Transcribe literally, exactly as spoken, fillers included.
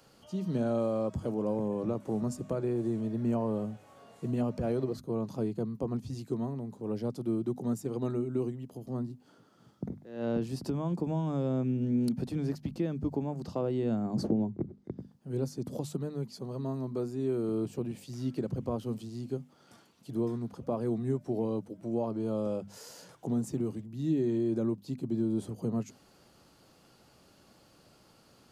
Mais euh, après, voilà, là pour le moment, c'est pas les, les, les, meilleures, euh, les meilleures périodes parce qu'on travaille quand même pas mal physiquement. Donc voilà, j'ai hâte de, de commencer vraiment le, le rugby proprement dit. Euh, justement, comment euh, peux-tu nous expliquer un peu comment vous travaillez euh, en ce moment? Mais là, c'est trois semaines qui sont vraiment basées euh, sur du physique et la préparation physique qui doivent nous préparer au mieux pour, euh, pour pouvoir eh bien, euh, commencer le rugby et dans l'optique eh bien, de, de ce premier match.